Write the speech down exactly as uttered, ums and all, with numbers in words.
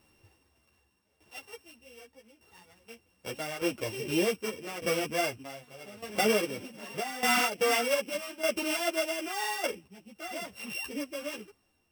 Estaba rico. Y este, no, todavía atrás. Está verde. Todavía tiene oportunidad de ganar.